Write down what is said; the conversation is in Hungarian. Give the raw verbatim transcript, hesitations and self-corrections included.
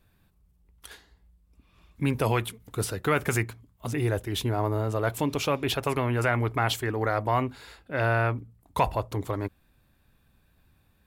Mint ahogy közben következik, az élet is nyilvánvalóan ez a legfontosabb, és hát azt gondolom, hogy az elmúlt másfél órában eh, kaphattunk valami